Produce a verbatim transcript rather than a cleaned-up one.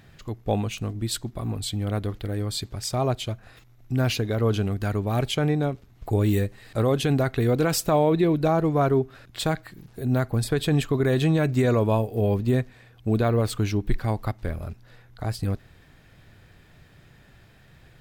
pomoćnog biskupa monsignora doktora Josipa Salača, našega rođenog Daruvarčanina, koji je rođen, dakle, i odrastao ovdje u Daruvaru, čak nakon svećeničkog ređenja djelovao ovdje u Daruvarskoj župi kao kapelan. Kasnije